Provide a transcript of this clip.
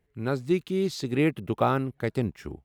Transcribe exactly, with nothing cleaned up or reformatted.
نزدیٖکی سیگریٹ دُۄکان کَتِین چھُ ؟